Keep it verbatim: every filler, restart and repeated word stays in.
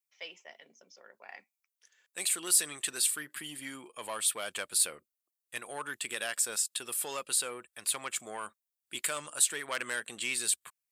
face it in some sort of way. Thanks for listening to this free preview of our Swag episode. In order to get access to the full episode and so much more, become a Straight White American Jesus